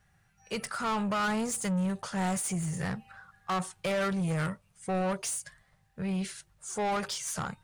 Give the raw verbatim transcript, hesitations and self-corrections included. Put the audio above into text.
It combines the new classicism of earlier works with folk song.